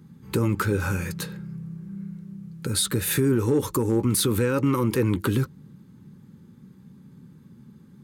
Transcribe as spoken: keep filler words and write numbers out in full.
Dunkelheit. Das Gefühl, hochgehoben zu werden und in Glück